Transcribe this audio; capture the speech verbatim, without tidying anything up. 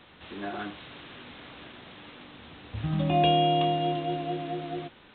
Pinaan.